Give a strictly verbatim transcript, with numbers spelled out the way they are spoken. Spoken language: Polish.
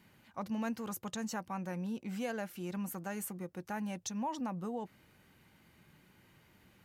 Od momentu rozpoczęcia pandemii wiele firm zadaje sobie pytanie, czy można było